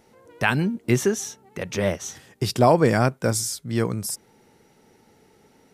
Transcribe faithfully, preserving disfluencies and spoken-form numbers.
dann ist es der Jazz. Ich glaube ja, dass wir uns